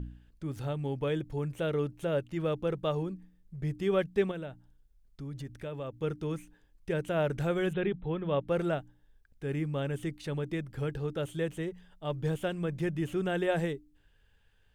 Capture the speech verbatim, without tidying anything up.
तुझा मोबाईल फोनचा रोजचा अतिवापर पाहून भीती वाटते मला. तू जितका वापरतोस त्याचा अर्धा वेळ जरी फोन वापरला, तरी मानसिक क्षमतेत घट होत असल्याचे अभ्यासांमध्ये दिसून आले आहे.